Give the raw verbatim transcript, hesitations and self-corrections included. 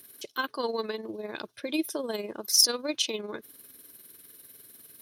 Aqua women wear a pretty fillet of silver chainwork.